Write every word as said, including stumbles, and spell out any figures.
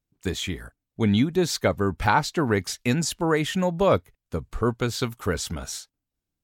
this year when you discover Pastor Rick's inspirational book, The Purpose of Christmas.